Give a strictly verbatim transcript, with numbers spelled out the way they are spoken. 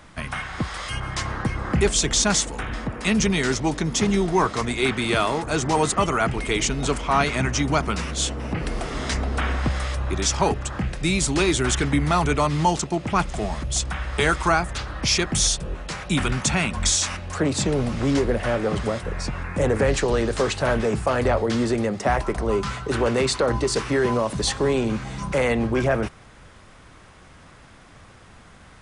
If successful, engineers will continue work on the A B L as well as other applications of high-energy weapons. It is hoped these lasers can be mounted on multiple platforms, aircraft, ships, even tanks. Pretty soon, we are going to have those weapons. And eventually, the first time they find out we're using them tactically is when they start disappearing off the screen and we haven't